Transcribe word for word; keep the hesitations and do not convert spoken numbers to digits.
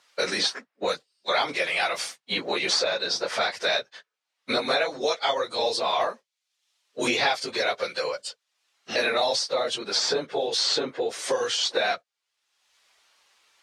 at least what, what I'm getting out of what you said is the fact that no matter what our goals are, we have to get up and do it. And it all starts with a simple, simple first step.